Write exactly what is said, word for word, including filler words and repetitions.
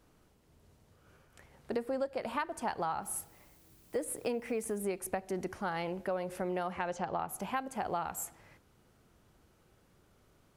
But if we look at habitat loss, this increases the expected decline going from no habitat loss to habitat loss.